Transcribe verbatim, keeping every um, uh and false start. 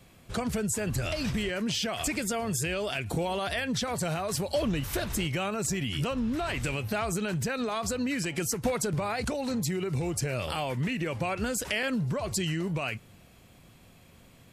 Conference Center, eight p.m. sharp. Tickets are on sale at Koala and Charterhouse for only fifty Ghana Cedi. The night of a thousand and ten laughs and music is supported by Golden Tulip Hotel, our media partners, and brought to you by